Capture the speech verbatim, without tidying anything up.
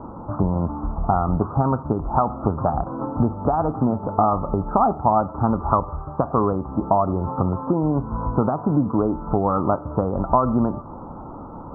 Um, the camera shake helps with that. The staticness of a tripod kind of helps separate the audience from the scene, so that could be great for, let's say, an argument